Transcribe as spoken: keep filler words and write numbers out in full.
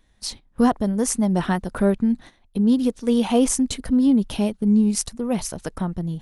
who had been listening behind the curtain, immediately hastened to communicate the news to the rest of the company.